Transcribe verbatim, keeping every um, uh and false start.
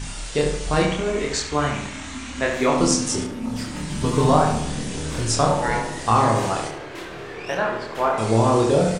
Yet Plato explained that the opposites of things look alike, and some are alike. And that was quite a while ago.